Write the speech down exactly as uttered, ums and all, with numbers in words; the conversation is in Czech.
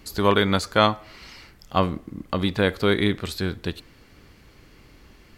festivaly dneska a, a víte, jak to je i prostě teď